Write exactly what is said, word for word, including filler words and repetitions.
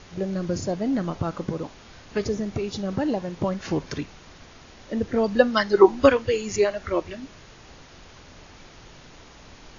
Problem number seven நம்ம பார்க்க போறோம், which is in page number eleven point four three. இந்த problem வந்து ரொம்ப ரொம்ப ஈஸியான problem.